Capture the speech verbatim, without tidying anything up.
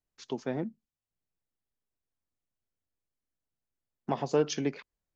شفته، فاهم؟ ما حصلتش ليك